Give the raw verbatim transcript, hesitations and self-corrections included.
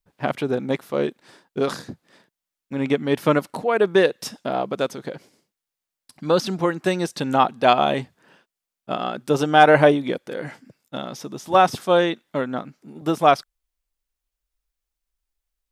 after that Mick fight. Ugh. I'm going to get made fun of quite a bit, uh, but that's okay. Most important thing is to not die. Uh, doesn't matter how you get there. Uh, so this last fight, or not, this last